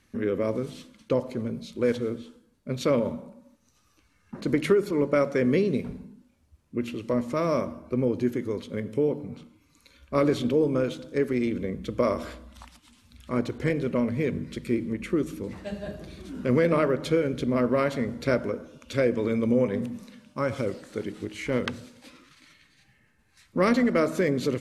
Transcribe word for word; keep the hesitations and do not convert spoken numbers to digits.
of others, documents, letters, and so on. To be truthful about their meaning, which was by far the more difficult and important, I listened almost every evening to Bach. I depended on him to keep me truthful. And when I returned to my writing tablet table in the morning, I hoped that it would show. Writing about things that are